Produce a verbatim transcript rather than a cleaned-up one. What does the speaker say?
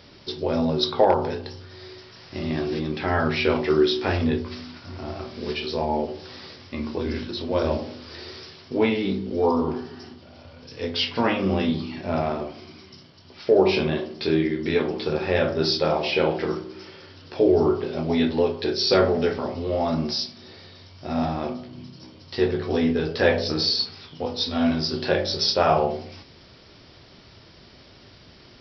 as well as carpet, and the entire shelter is painted, uh, which is all included as well. We were extremely uh, fortunate to be able to have this style shelter poured. Uh, we had looked at several different ones. Uh, typically the Texas, what's known as the Texas style